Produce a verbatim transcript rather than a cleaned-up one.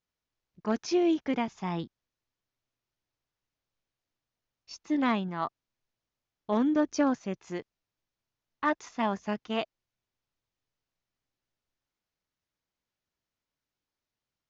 ご注意ください。室内の温度調節、暑さを避け、